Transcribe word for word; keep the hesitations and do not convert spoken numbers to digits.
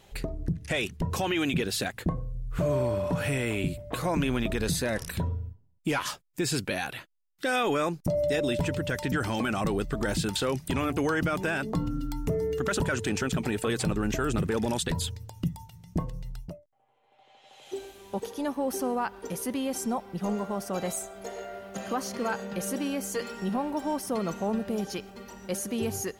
Hey, call me when you get a sec. Oh, hey, call me when you get a sec. Yeah, this is bad. Oh, well, at least you protected your home and auto with Progressive, so you don't have to worry about that. Progressive Casualty Insurance Company affiliates and other insurers not available in all states. お聞きの放送は エスビーエス の日本語放送です。詳しくは エスビーエス 日本語放送のホームページ エスビーエス